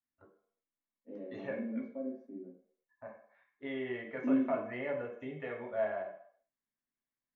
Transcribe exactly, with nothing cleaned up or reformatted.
É mais ou menos parecido. E questão de E, fazenda, assim, tem algum, é,